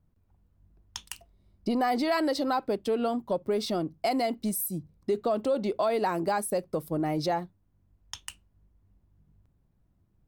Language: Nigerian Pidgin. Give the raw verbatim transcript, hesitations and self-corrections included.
The Nigerian National Petroleum Corporation (N N P C) dey control the oil and gas sector for Naija.